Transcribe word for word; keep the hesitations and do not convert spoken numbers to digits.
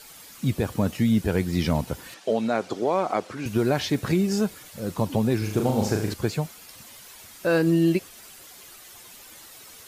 hyper pointue, hyper exigeante. On a droit à plus de lâcher prise euh, quand on est justement dans cette expression ? euh, les...